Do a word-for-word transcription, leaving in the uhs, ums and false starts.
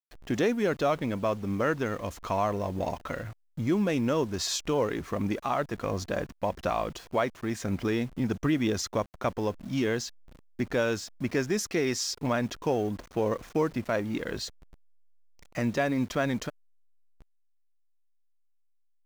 Today we are talking about the murder of Carla Walker. You may know this story from the articles that popped out quite recently in the previous couple of years because, because this case went cold for forty-five years. And then in twenty twenty,